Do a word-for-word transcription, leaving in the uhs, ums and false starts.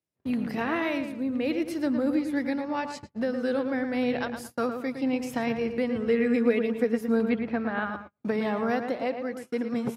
You guys, we made it to the movies. We're gonna watch The Little Mermaid. I'm so freaking excited. Been literally waiting for this movie to come out. But yeah, we're at the Edward Cinemas.